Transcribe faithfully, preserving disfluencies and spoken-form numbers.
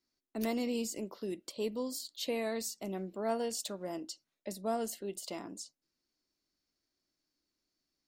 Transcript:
Amenities include tables, chairs, and umbrellas to rent, as well as food stands.